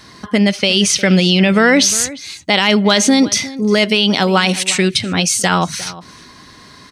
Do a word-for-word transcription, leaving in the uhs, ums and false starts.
in the face from the universe that I wasn't living a life true to myself.